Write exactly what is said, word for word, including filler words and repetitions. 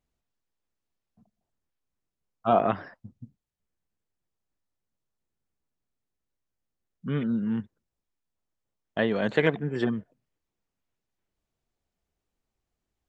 اه اه. امم. ايوه، انت شكلك بتنزل جيم.